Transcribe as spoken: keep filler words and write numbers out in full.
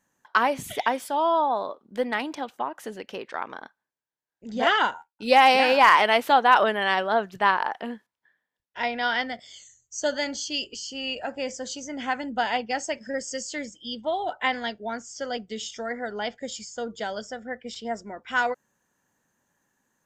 I, s- I saw The Nine-Tailed Fox as a K-drama. That, Yeah. yeah, yeah, Yeah. yeah. And I saw that one and I loved that. I know. And then, so then she she okay, so she's in heaven, but I guess like her sister's evil and like wants to like destroy her life because she's so jealous of her because she has more power.